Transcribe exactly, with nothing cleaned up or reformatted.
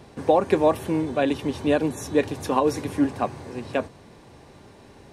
Bord geworfen, weil ich mich nirgends wirklich zu Hause gefühlt habe. Also ich habe